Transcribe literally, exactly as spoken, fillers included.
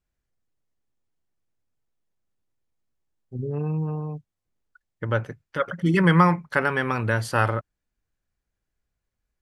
Hmm, hebat ya. Tapi kayaknya memang karena memang dasar